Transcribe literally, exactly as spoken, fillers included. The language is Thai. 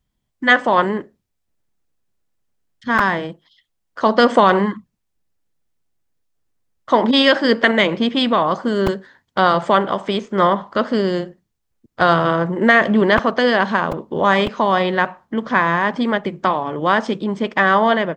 หน้าฟอนต์ใช่เคาน์เตอร์ฟอนต์ของพี่ก็คือตำแหน่งที่พี่บอกก็คือเอ่อฟอนต์ออฟฟิศเนาะก็คือเอ่อหน้าอยู่หน้าเคาน์เตอร์อะค่ะไว้คอยรับลูกค้าที่มาติดต่อหรือว่าเช็คอินเช็คเอาท์อะไรแบบ